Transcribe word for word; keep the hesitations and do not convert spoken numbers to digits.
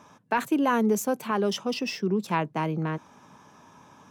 وقتی لندسا تلاش‌هاشو شروع کرد در این مد